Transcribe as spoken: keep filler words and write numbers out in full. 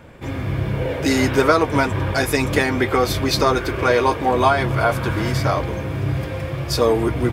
The development, I think, came because we started to play a lot more live after the East album. So we, we